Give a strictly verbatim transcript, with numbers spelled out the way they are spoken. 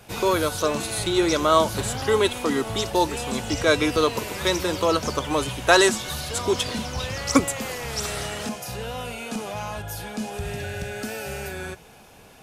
Lanzar un sencillo llamado Scream It For Your People, que significa grítalo por tu gente, en todas las plataformas digitales. Escuchen.